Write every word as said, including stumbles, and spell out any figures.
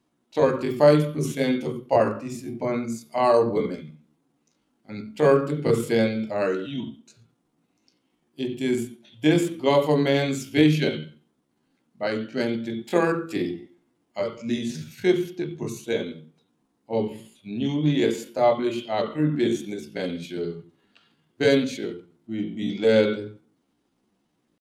thirty-five percent of participants are women and thirty percent are youth. It is this government's vision by twenty thirty, at least fifty percent of newly established agribusiness venture, venture will be led